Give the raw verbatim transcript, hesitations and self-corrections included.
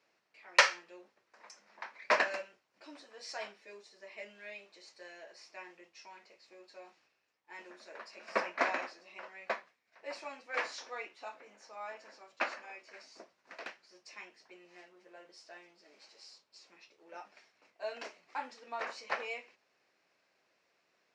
carry handle. Um, comes with the same filter as the Henry, just a, a standard Trintex filter, and also it takes the same pliers as the Henry. This one's very scraped up inside, as I've just noticed, because the tank's been in there with a load of stones and it's just smashed it all up. Um, under the motor here,